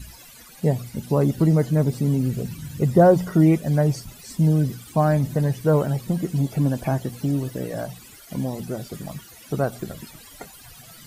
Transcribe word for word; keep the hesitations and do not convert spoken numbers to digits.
Yeah, that's why you pretty much never see me use it. It does create a nice, smooth, fine finish though, and I think it may come in a pack of two with a, uh, a more aggressive one. So that's good.